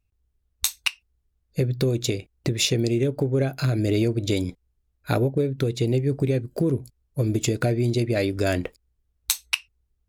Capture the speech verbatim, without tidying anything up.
Ebitookye tibishemereire kubura aha meere y'obugyenyi ahabw'okuba ebitookye n'ebyokurya bikuru omu bicweka bingi ebya Uganda.